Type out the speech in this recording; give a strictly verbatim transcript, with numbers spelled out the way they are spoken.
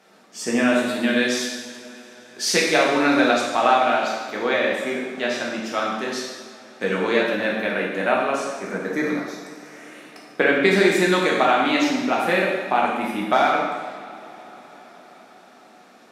Señoras y señores, sé que algunas de las palabras que voy a decir ya se han dicho antes, pero voy a tener que reiterarlas y repetirlas. Pero empiezo diciendo que para mí es un placer participar